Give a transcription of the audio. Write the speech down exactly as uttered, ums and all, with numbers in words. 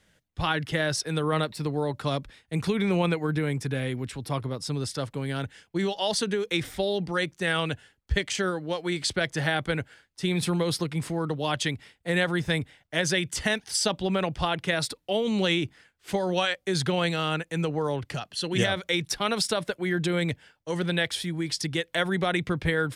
podcasts in the run-up to the World Cup, including the one that we're doing today, which we'll talk about some of the stuff going on. We will also do a full breakdown picture, what we expect to happen, teams we're most looking forward to watching, and everything as a tenth supplemental podcast only for what is going on in the World Cup. So we yeah. have a ton of stuff that we are doing over the next few weeks to get everybody prepared